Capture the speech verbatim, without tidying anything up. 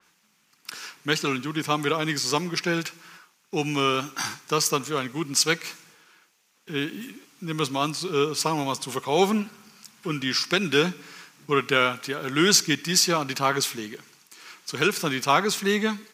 Mechtel und Judith haben wieder einiges zusammengestellt, um äh, das dann für einen guten Zweck, äh, nehmen wir es mal an, äh, sagen wir mal, zu verkaufen. Und die Spende oder der, der Erlös geht dieses Jahr an die Tagespflege. Zur Hälfte an die Tagespflege